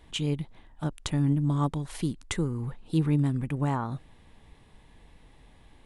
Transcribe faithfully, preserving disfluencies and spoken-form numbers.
Rigid, upturned marble feet, too, he remembered well.